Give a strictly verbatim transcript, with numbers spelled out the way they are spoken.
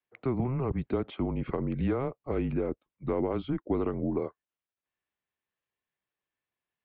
Es tracta d'un habitatge unifamiliar aïllat, de base quadrangular.